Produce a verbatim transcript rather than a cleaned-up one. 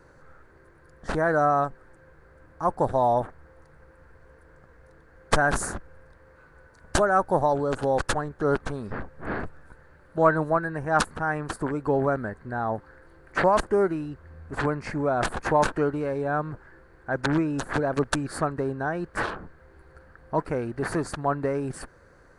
She had a alcohol test, blood alcohol level of zero point one three, more than one and a half times the legal limit. Now, twelve thirty is when she left, twelve thirty a m I believe that would be Sunday night. Okay, this is Monday's